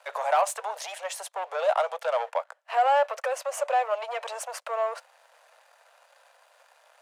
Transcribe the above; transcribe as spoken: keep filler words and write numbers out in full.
Jako hrál s tebou dřív, než jste spolu byli, anebo to je naopak? Hele, potkali jsme se právě v Londýně, protože jsme spolu...